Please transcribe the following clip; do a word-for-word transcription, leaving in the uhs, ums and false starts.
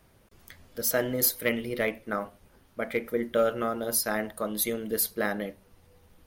The sun is friendly right now, but it will turn on us and consume this planet.